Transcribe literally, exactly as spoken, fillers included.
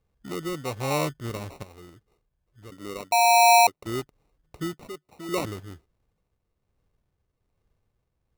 मुझे बहुत निराशा हुई जब मेरा पेट ठीक से फूला नहीं।